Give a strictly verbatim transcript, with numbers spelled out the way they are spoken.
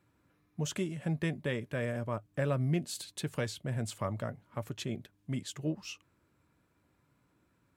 Måske han den dag, da jeg var allermindst tilfreds med hans fremgang, har fortjent mest ros.